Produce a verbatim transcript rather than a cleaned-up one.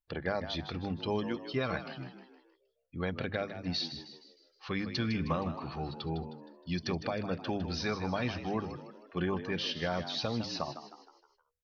empregados e perguntou-lhe o que era aquilo. E o empregado disse-lhe: foi o teu irmão que voltou, e o teu pai matou o bezerro mais gordo, por ele ter chegado são e salvo.